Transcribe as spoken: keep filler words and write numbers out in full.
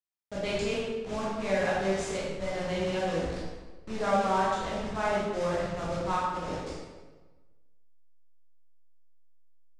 but they take more care of their sick than of any others. These are lodged and provided for in public hospitals.